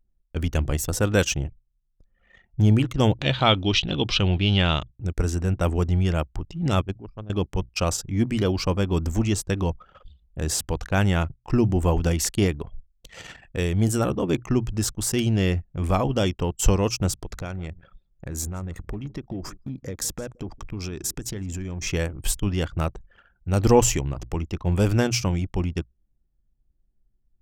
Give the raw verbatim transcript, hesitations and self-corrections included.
Witam Państwa serdecznie. Nie milkną echa głośnego przemówienia prezydenta Władimira Putina wygłoszonego podczas jubileuszowego dwudziestego spotkania Klubu Wałdajskiego. Międzynarodowy Klub Dyskusyjny Wałdaj to coroczne spotkanie znanych polityków i ekspertów, którzy specjalizują się w studiach nad, nad Rosją, nad polityką wewnętrzną i polityką